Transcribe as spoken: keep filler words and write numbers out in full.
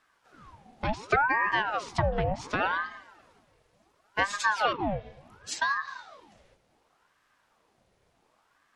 The stumbling stone. The stumbling stone.